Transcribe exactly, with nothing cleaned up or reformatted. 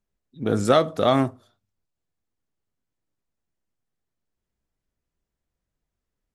بالظبط اه.